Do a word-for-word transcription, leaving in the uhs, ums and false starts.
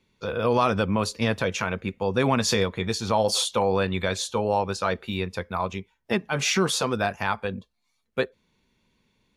a lot of the most anti-China people, they want to say, okay, this is all stolen. You guys stole all this I P and technology. And I'm sure some of that happened. But